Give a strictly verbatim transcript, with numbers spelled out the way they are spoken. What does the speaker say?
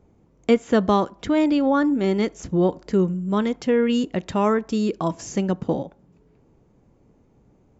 It's about twenty-one minutes' Walk to Monetary Authority of Singapore.